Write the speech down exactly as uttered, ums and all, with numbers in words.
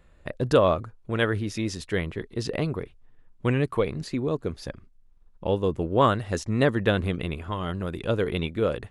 A dog, whenever he sees a stranger, is angry. When an acquaintance, he welcomes him. Although the one has never done him any harm, nor the other any good,